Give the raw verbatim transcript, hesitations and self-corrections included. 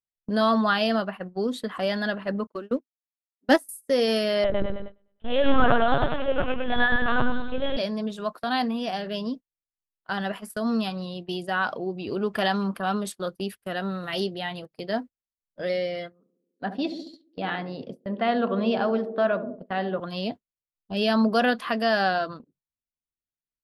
نوع معين ما بحبوش، الحقيقة ان انا بحب كله. بس آه، هي لان مش بقتنع ان هي اغاني. انا بحسهم يعني بيزعقوا وبيقولوا كلام كمان مش لطيف، كلام عيب يعني وكده. آآ ما فيش يعني استمتاع الأغنية أو الطرب بتاع الأغنية، هي مجرد حاجة